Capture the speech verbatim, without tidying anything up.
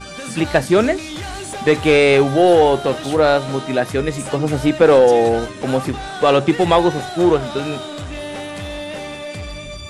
explicaciones de que hubo torturas, mutilaciones y cosas así, pero como si a lo tipo magos oscuros, entonces